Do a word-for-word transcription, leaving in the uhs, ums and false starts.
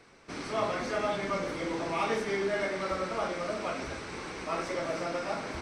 So ఆ పరిశ్రమ నిబంధనలు ఒక మాలిసి ఏ విధంగా నిబంధనలతో ఆ నిబంధనలు పాటించాలి. మానసిక ప్రశాంతత